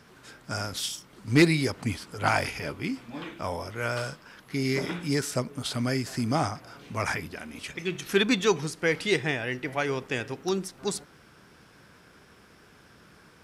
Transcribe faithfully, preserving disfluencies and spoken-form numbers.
आ, मेरी अपनी राय है अभी, और कि ये सम, समय सीमा बढ़ाई जानी चाहिए। लेकिन फिर भी जो घुसपैठिए हैं आइडेंटिफाई होते हैं तो उन उस